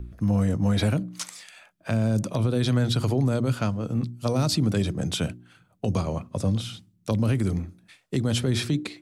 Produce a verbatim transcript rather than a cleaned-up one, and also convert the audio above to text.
Mooi, mooi zeggen. Uh, als we deze mensen gevonden hebben, gaan we een relatie met deze mensen opbouwen. Althans, dat mag ik doen. Ik ben specifiek